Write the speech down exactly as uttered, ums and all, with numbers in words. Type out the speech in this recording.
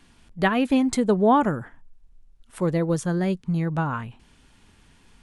Dive into the water, for there was a lake nearby.